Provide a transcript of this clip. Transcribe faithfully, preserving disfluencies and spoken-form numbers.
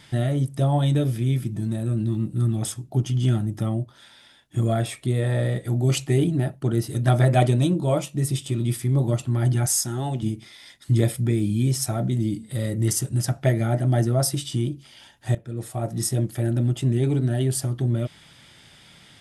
né? E tão ainda vívido, né? No, no nosso cotidiano. Então, eu acho que é, eu gostei, né? Por esse, na verdade, eu nem gosto desse estilo de filme, eu gosto mais de ação, de, de F B I, sabe? De, é, nesse, nessa pegada, mas eu assisti, é, pelo fato de ser a Fernanda Montenegro, né? E o Selton Mello.